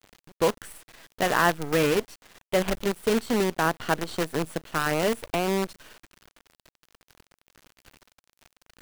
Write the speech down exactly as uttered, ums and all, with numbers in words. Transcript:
books that I've read that have been sent to me by publishers and suppliers, and